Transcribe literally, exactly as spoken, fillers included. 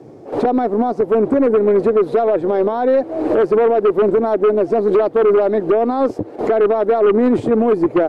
Cea mai frumoasă fântână din municipiul Suceava și mai mare este vorba de fântâna din Sensul Giratorii de la McDonald's, care va avea lumini și muzică.